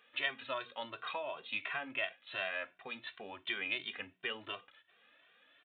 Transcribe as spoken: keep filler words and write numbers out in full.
emphasised on the cards, you can get uh, points for doing it. You can build up